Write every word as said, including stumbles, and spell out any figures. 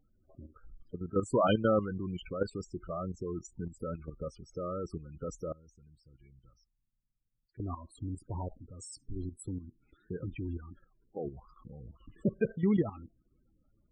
Also das ist so einer, wenn du nicht weißt, was du tragen sollst, nimmst du einfach das, was da ist, und wenn das da ist, dann nimmst du halt eben das. Genau, zumindest behaupten das böse Zungen. Ja. Und Julian. Oh, oh. Julian.